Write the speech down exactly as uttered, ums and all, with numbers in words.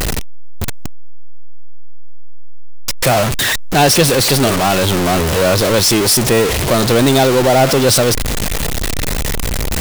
Claro. Ah, es que es, es que es normal, es normal. A ver, si, si te, cuando te venden algo barato ya sabes